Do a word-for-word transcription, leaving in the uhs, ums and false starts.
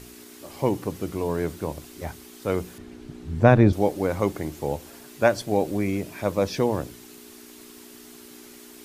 the hope of the glory of God. Yeah. So that is what we're hoping for. That's what we have assurance.